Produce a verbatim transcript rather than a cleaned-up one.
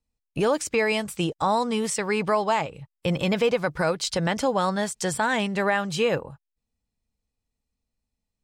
You'll experience the all-new Cerebral Way, an innovative approach to mental wellness designed around you.